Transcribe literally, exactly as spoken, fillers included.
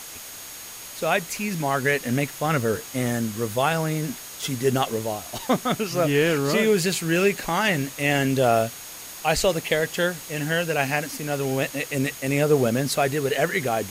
So I'd tease Margaret and make fun of her, and reviling, she did not revile. So yeah, right. She was just really kind, and uh, I saw the character in her that I hadn't seen other in any other women. So I did what every guy